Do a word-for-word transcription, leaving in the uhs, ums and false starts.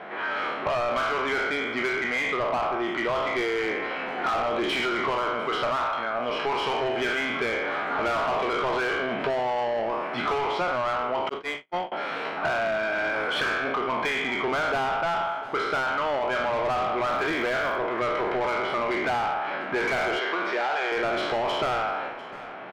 uh, maggior diverti- divertimento da parte dei piloti che hanno deciso di correre con questa macchina. L'anno scorso ovviamente avevano fatto le cose un po' di corsa, non avevamo molto tempo, eh, siamo comunque contenti di come è andata. Quest'anno abbiamo lavorato durante l'inverno proprio per proporre questa novità del cambio sequenziale e la risposta